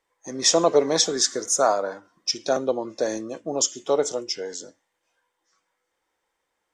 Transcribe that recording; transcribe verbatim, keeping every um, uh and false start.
E mi sono permesso di scherzare, citando Montaigne, uno scrittore francese.